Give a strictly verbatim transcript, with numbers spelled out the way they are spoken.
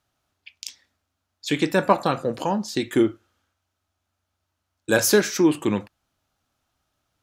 Ce qui est important à comprendre, c'est que la seule chose que l'on